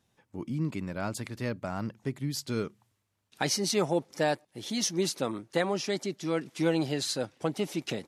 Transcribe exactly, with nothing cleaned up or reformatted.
wo ihn Generalsekretär Ban begrüßte. I sincerely hope that his wisdom demonstrated during his pontificate